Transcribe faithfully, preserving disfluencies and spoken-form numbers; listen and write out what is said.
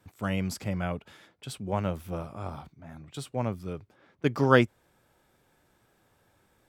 Frames came out. Just one of, uh, oh man, just one of the the great